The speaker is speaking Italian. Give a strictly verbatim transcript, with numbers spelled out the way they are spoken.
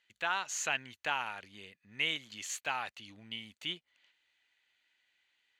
autorità sanitarie negli Stati Uniti